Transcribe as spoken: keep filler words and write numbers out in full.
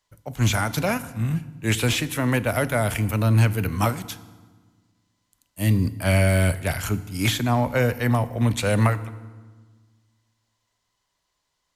op een zaterdag. Hmm. Dus dan zitten we met de uitdaging van dan hebben we de markt. En uh, ja, goed, die is er nou uh, eenmaal om het uh, markt...